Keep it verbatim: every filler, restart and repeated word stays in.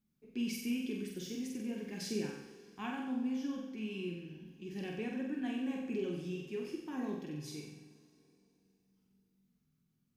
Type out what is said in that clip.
πίστη και εμπιστοσύνη στη διαδικασία. Άρα νομίζω ότι η θεραπεία πρέπει να είναι επιλογή και όχι παρότρινση.